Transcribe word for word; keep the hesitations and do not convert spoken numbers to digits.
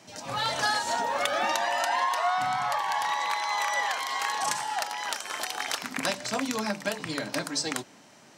Like, some of you have been here every single